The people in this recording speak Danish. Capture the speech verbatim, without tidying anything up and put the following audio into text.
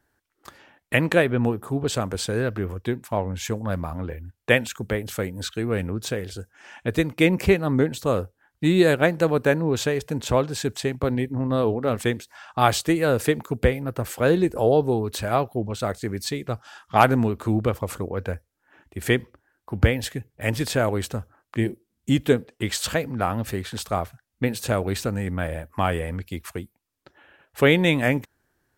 Angrebet mod Cubas ambassade er blevet fordømt fra organisationer i mange lande. Dansk Cubansk Forening skriver i en udtalelse, at den genkender mønstret. Vi erindrer, hvordan U S A den tolvte september nitten otteoghalvfems arresterede fem kubanere, der fredeligt overvågede terrorgruppers aktiviteter rettet mod Cuba fra Florida. De fem kubanske antiterrorister blev idømt ekstremt lange fængselsstraffe, mens terroristerne i Miami gik fri. Foreningen